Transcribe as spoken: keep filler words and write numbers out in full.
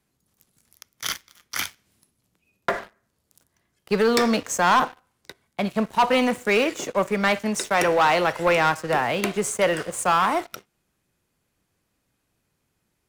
Give it a little mix up, and you can pop it in the fridge, or if you're making them straight away like we are today, you just set it aside.